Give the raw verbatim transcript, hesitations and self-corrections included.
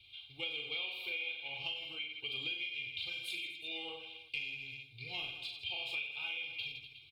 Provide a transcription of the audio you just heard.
whether well-fed or hungry, whether living in plenty or in want. Paul's like, I am con-